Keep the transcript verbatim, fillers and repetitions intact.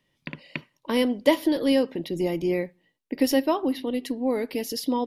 I am definitely open to the idea, because I've always wanted to work as a small